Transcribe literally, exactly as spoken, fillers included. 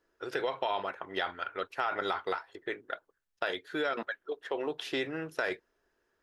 รู้สึกว่าพอเอามาทำยำอ่ะรสชาติมันหลากหลายขึ้นแบบใส่เครื่องเป็นลูกชงลูกชิ้นใส่